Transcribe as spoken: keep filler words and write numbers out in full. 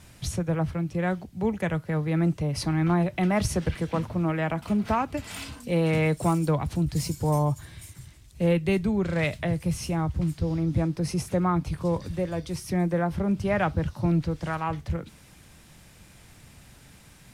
della frontiera bulgaro, che ovviamente sono emerse perché qualcuno le ha raccontate, e quando appunto si può eh, dedurre eh, che sia appunto un impianto sistematico della gestione della frontiera per conto tra l'altro